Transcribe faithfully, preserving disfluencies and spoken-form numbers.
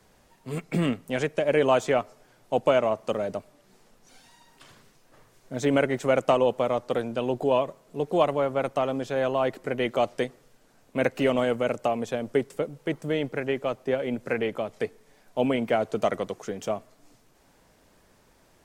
Ja sitten erilaisia operaattoreita. Esimerkiksi vertailuoperaattorit, niiden lukuarvojen vertailemiseen ja like-predikaatti, merkkijonojen vertaamiseen, between-predikaatti ja in-predikaatti omiin käyttötarkoituksiinsa.